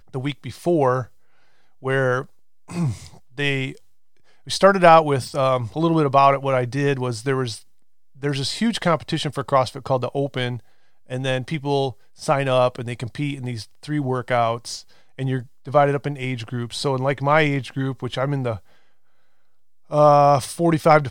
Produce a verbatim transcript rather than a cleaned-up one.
the week before, where they we started out with um, a little bit about it. What I did was there was there's this huge competition for CrossFit called the Open, and then people sign up and they compete in these three workouts, and you're divided up in age groups. So in like my age group, which I'm in the uh, forty-five to